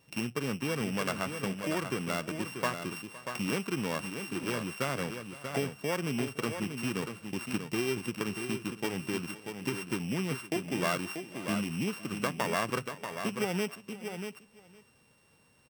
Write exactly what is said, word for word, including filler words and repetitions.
que empreenderam uma narração coordenada de fatos que entre nós se realizaram, conforme nos transmitiram os que desde o princípio foram deles testemunhas oculares e ministros da palavra, igualmente, igualmente